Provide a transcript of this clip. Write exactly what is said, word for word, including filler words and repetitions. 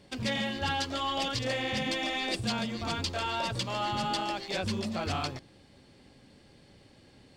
En la noche hay un fantasma que asusta a la gente.